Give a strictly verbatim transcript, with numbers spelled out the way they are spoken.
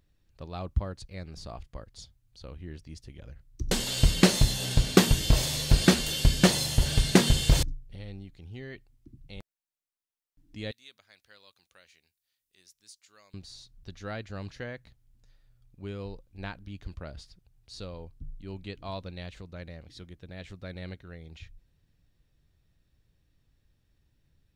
the loud parts and the soft parts. So here's these together. And you can hear it. And the idea behind parallel compression is this drums, the dry drum track will not be compressed. So you'll get all the natural dynamics. You'll get the natural dynamic range.